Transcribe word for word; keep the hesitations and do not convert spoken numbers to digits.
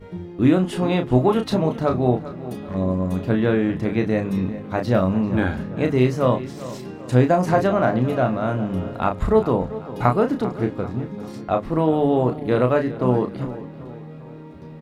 의원총회 보고조차 못하고 어, 결렬되게 된 과정에 네. 대해서 저희 당 사정은 아닙니다만 앞으로도 과거에도 또 그랬거든요. 앞으로 여러 가지 또